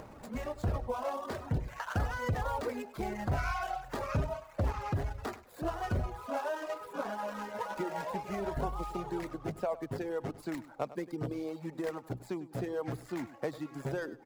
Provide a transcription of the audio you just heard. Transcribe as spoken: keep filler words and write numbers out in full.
mutual. I know we can fly, fly, fly. Girl, you too beautiful for some dude to be talking terrible to. I'm thinking me and you dealing for two tiramisu as your dessert.